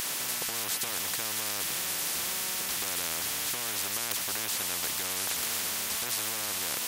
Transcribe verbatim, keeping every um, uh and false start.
Oil's starting to come up, but uh, as far as the mass producing of it goes, this is what I've got.